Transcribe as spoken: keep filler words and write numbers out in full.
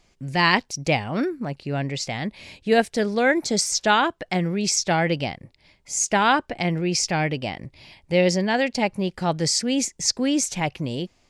that down, like you understand, you have to learn to stop and restart again. Stop and restart again. There's another technique called the squeeze, squeeze technique.